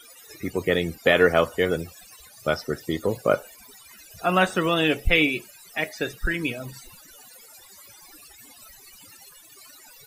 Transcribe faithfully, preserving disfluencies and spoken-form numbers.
people getting better healthcare than less rich people, but unless they're willing to pay excess premiums.